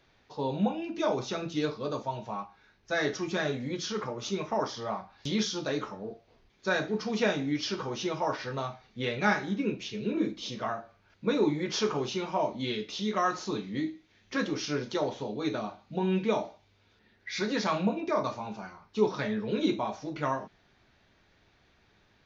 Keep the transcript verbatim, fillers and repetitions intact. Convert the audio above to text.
和蒙调相结合的方法，在出现语齿口信号时啊，及时逮口；在不出现语齿口信号时呢，也按一定频率提杆，没有语齿口信号也提杆次语，这就是叫所谓的蒙调。实际上蒙调的方法呀，就很容易把浮漂